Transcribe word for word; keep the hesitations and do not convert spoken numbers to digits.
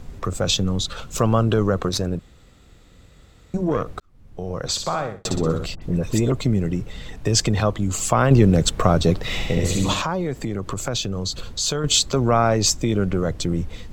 professionals from underrepresented. You work or aspire to work in the theater community, this can help you find your next project. And if you hire theater professionals, search the Rise Theater Directory